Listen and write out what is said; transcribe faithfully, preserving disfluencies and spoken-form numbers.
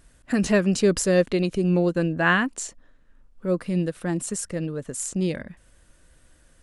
And haven't you observed anything more than that?" broke in the Franciscan with a sneer.